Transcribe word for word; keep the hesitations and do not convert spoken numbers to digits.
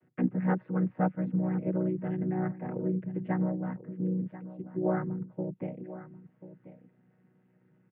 and perhaps one suffers more in Italy than in America, owing to the general lack of means to keep warm on cold days.